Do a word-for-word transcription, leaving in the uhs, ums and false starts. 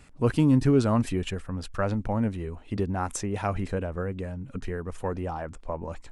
Looking into his own future from his present point of view, he did not see how he could ever again appear before the eye of the public.